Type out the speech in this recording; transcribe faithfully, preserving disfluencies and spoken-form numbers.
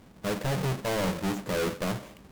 By typing all of these characters,